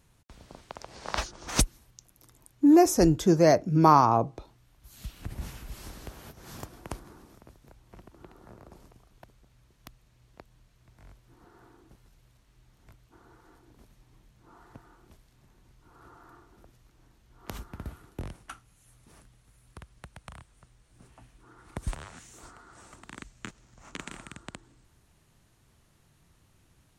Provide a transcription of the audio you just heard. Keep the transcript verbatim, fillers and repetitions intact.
Listen to that mob.